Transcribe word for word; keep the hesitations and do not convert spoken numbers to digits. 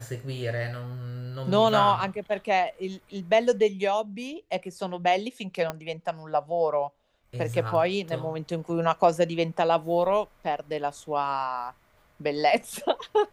seguire, non, non No, mi no, va. anche perché il, il bello degli hobby è che sono belli finché non diventano un lavoro, perché poi nel Esatto. momento in cui una cosa diventa lavoro perde la sua bellezza.